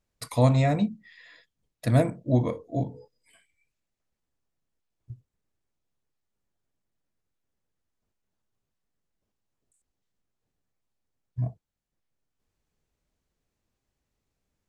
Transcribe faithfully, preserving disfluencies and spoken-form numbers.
اتقان يعني. تمام. وب... و...